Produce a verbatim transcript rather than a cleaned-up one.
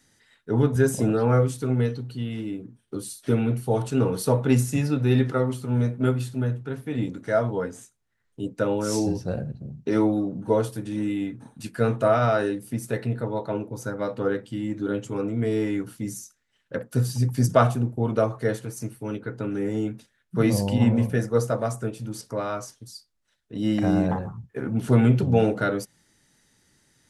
Eu vou dizer assim, não é o instrumento que eu tenho muito forte, não. Eu só preciso dele para o instrumento, meu instrumento preferido, que é a voz. Então eu Sério. eu gosto de, de cantar, eu fiz técnica vocal no conservatório aqui durante um ano e meio, fiz, é, fiz fiz parte do coro da orquestra sinfônica também. Foi isso que me fez Oh, gostar bastante dos clássicos. E cara. eh, foi muito bom, cara.